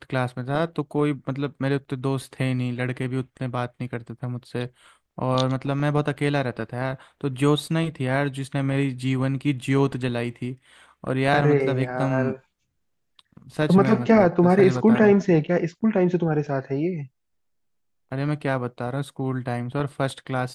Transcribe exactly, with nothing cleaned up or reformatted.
Class में था तो कोई मतलब मेरे उतने दोस्त थे ही नहीं, लड़के भी उतने बात नहीं करते थे मुझसे। और मतलब मैं बहुत अकेला रहता था यार। तो ज्योत्सना ही थी यार जिसने मेरी जीवन की ज्योत जलाई थी। और यार अरे मतलब एकदम यार, तो सच में, मतलब क्या मतलब मैं तुम्हारे सच स्कूल बता रहा हूँ। टाइम से है क्या? स्कूल टाइम से तुम्हारे साथ है ये? अरे मैं क्या बता रहा हूँ, स्कूल टाइम से और फर्स्ट क्लास